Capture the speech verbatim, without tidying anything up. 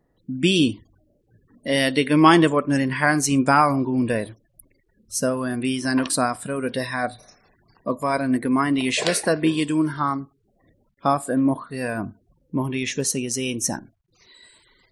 B. Uh, die Gemeinde wordt naar den Herrn sin bouwen gaan där. Så uh, vi zijn också afråd att det här och var en gemeinde geschwister bi doen han. Haf en mocht uh, mocht die geschwister gesehen zijn.